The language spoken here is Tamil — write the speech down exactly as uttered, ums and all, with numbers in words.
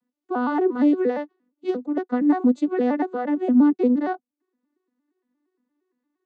பாரு மயில, என் கூட கண்ணாமூச்சி விளையாட வரவே மாட்டேங்கிற.